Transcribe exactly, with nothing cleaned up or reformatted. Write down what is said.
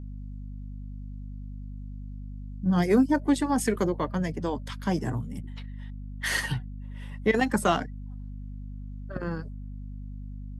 まあ、よんひゃくごじゅうまんするかどうかわかんないけど、高いだろうね。いや、なんかさ、うん。